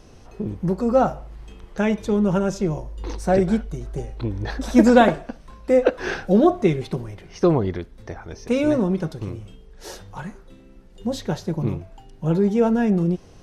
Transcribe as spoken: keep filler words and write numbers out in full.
うん、僕が隊長の話を遮っていて聞きづらいって思っている人もいる人もいるって話ですね。っていうのを見た時に、うん、あれもしかしてこの悪気はないのに